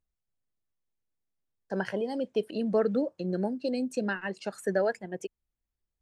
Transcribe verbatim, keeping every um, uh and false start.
طب ما خلّينا متفقين برضه إن ممكن أنتِ مع الشخص دوّة لمّا تيجي